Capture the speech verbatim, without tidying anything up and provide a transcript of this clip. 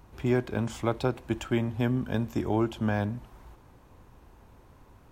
peered and fluttered between him and the old man.